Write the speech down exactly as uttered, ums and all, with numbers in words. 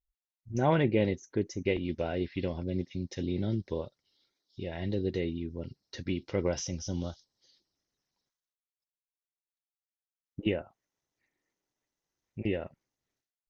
Now and again, it's good to get you by if you don't have anything to lean on, but yeah, end of the day, you want to be progressing somewhere. Yeah, yeah.